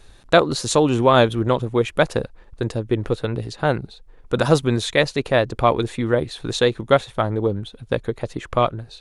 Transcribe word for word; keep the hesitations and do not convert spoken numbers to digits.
Doubtless the soldiers' wives would not have wished better than to have been put under his hands, but the husbands scarcely cared to part with a few reis for the sake of gratifying the whims of their coquettish partners.